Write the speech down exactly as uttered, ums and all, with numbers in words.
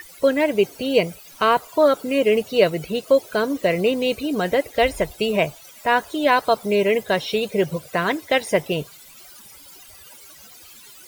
पुनर्वित्तीयन आपको अपने ऋण की अवधि को कम करने में भी मदद कर सकती है ताकि आप अपने ऋण का शीघ्र भुगतान कर सकें।